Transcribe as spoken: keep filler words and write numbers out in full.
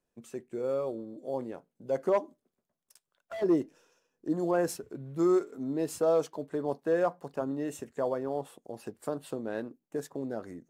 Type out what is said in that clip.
secteur ou en lien. D'accord? Allez, il nous reste deux messages complémentaires pour terminer cette clairvoyance en cette fin de semaine. Qu'est-ce qu'on arrive?